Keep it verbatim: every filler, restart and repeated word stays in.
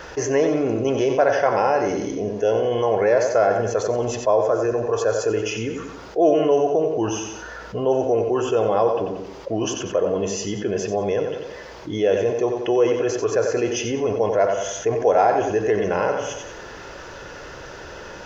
nem ninguém para chamar, e então não resta à administração municipal fazer um processo seletivo ou um novo concurso. Um novo concurso é um alto custo para o município nesse momento, e a gente optou aí por esse processo seletivo em contratos temporários determinados,